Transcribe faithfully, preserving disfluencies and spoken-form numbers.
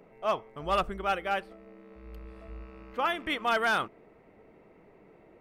Oh, and while I think about it, guys, try and beat my round.